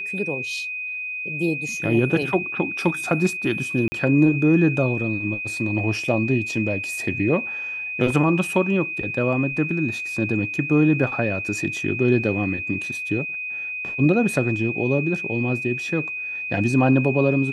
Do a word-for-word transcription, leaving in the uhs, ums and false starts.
dökülür o iş diye Ya ya da düşünmekteyim. çok çok çok sadist diye düşünelim. Kendine böyle davranılmasından hoşlandığı için belki seviyor. E o zaman da sorun yok diye devam edebilir ilişkisine. Demek ki böyle bir hayatı seçiyor. Böyle devam etmek istiyor. Bunda da bir sakınca yok. Olabilir. Olmaz diye bir şey yok. Yani bizim anne babalarımız